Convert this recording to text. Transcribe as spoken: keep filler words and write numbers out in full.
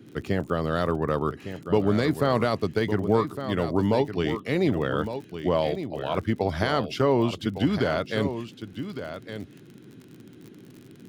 the campground they're at or whatever. But when they found out that they could work, you know, remotely anywhere, well, a lot of people have chose to do that. And to do that. And